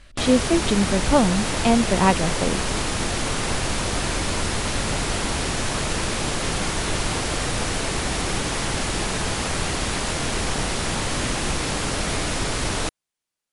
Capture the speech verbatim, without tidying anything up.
She is searching for cones and for addresses.